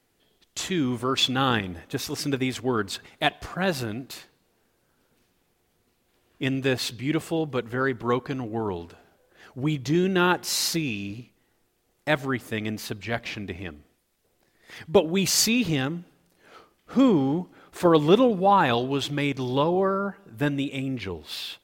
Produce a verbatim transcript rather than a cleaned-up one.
two, verse nine. Just listen to these words. At present, in this beautiful but very broken world, we do not see everything in subjection to Him. But we see Him who, for a little while, was made lower than the angels,